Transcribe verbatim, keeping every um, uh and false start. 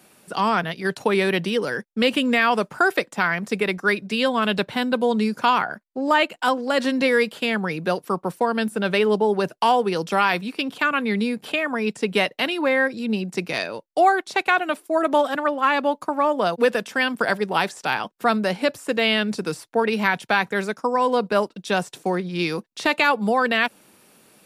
on at your Toyota dealer, making now the perfect time to get a great deal on a dependable new car. Like a legendary Camry built for performance and available with all-wheel drive, you can count on your new Camry to get anywhere you need to go. Or check out an affordable and reliable Corolla with a trim for every lifestyle. From the hip sedan to the sporty hatchback, there's a Corolla built just for you. Check out more national